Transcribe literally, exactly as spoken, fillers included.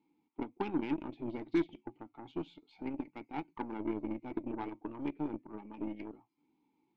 Freqüentment, els seus èxits o fracassos s'han interpretat com la viabilitat global econòmica del programari lliure.